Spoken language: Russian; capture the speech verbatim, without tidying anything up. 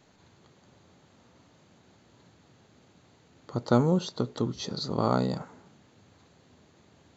потому что туча злая